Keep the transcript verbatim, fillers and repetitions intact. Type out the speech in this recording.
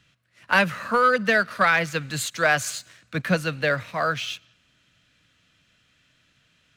I've heard their cries of distress because of their harsh